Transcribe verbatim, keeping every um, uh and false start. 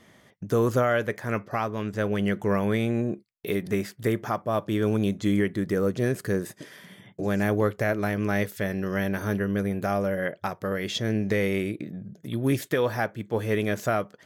those are the kind of problems that when you're growing, it, they they pop up even when you do your due diligence. Because when I worked at Lime Life and ran a one hundred million dollars operation, they we still have people hitting us up